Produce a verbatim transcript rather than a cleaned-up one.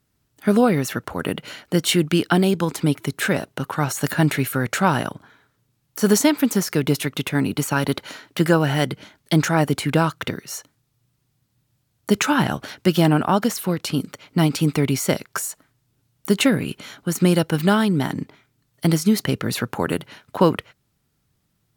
Her lawyers reported that she would be unable to make the trip across the country for a trial, so the San Francisco district attorney decided to go ahead and try the two doctors. The trial began on August fourteenth, nineteen thirty-six. The jury was made up of nine men, and as newspapers reported, quote,